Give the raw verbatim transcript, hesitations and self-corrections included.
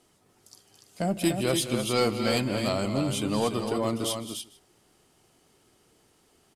Can't you just observe men and omens in order to understand?